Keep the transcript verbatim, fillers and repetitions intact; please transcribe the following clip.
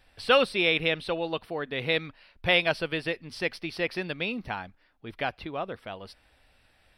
associate him, so we'll look forward to him paying us a visit in sixty-six. In the meantime, we've got two other fellas.